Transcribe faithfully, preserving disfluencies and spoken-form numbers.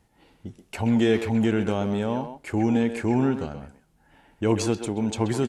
경계에 경계를 더하며 교훈에 교훈을 더하며 여기서 조금 저기서